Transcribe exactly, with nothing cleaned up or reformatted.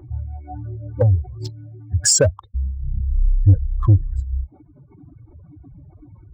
All of us, except Ted Cruz.